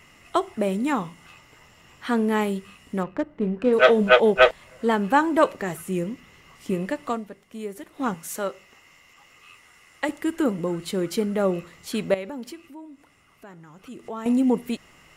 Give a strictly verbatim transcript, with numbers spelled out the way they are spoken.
Ốc bé nhỏ. Hàng ngày nó cất tiếng kêu ồm ồm, làm vang động cả giếng, khiến các con vật kia rất hoảng sợ. Ếch cứ tưởng bầu trời trên đầu chỉ bé bằng chiếc vung, và nó thì oai như một vị